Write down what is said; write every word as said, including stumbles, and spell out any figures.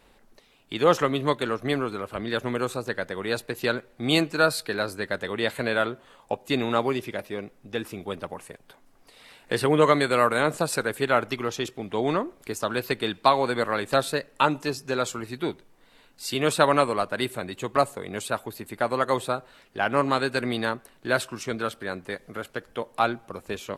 Y dos, lo mismo que los miembros de las familias numerosas de categoría especial, mientras que las de categoría general obtienen una bonificación del cincuenta por ciento. El segundo cambio de la ordenanza se refiere al artículo seis punto uno, que establece que el pago debe realizarse antes de la solicitud. Si no se ha abonado la tarifa en dicho plazo y no se ha justificado la causa, la norma determina la exclusión del aspirante respecto al proceso